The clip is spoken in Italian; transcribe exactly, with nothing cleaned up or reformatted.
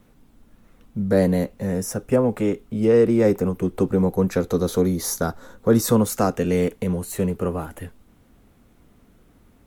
Bene, eh, sappiamo che ieri hai tenuto il tuo primo concerto da solista. Quali sono state le emozioni provate?